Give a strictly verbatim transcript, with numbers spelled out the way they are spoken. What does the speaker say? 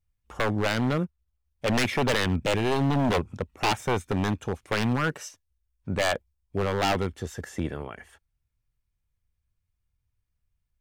program them, and make sure that I embedded in them the, the process, the mental frameworks that would allow them to succeed in life.